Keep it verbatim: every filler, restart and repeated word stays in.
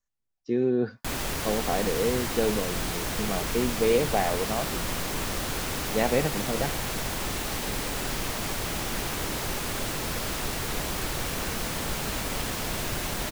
chứ không có phải để chơi bời nhiều. Nhưng mà cái vé vào của nó thì giá vé nó cũng hơi đắt.